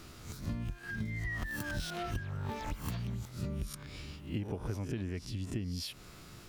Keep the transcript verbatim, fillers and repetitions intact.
et pour présenter les activités émissions.